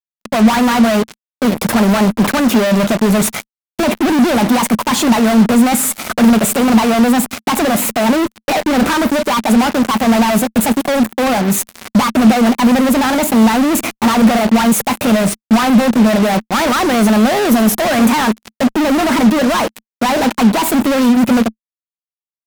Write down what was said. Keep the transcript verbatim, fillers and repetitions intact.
or wine library, you know, to twenty-one and twenty-two year old WCAG users. Like, what do you do? Like, do you ask a question about your own business, or do you make a statement about your own business? That's a little spammy. You know, the problem with WCAG as a marketing platform right now is it's like the old forums back in the day when everybody was anonymous in the nineties, and I would go to like Wine Spectator's Wine Bulletin board and be like, Wine Library is an amazing store in town, but you know, you don't know how to do it right, right? Like, I guess in theory you can make a